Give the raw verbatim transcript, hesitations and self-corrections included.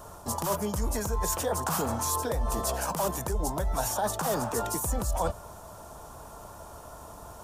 Loving you isn't a scary thing, splendid. On the day we met, my search ended. It seems on